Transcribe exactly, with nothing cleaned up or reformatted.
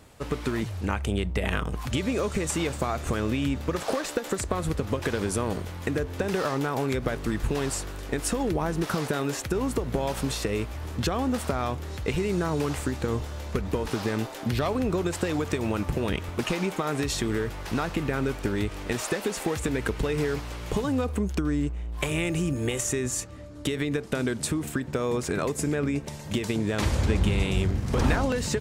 up a three, knocking it down, giving O K C a five point lead. But of course Steph responds with a bucket of his own, and the Thunder are now only up by three points until Wiseman comes down and steals the ball from Shea, drawing the foul and hitting now one free throw, put both of them, drawing Golden State within one point. But K D finds his shooter, knocking down the three, and Steph is forced to make a play here, pulling up from three, and he misses, giving the Thunder two free throws and ultimately giving them the game. But now let's shift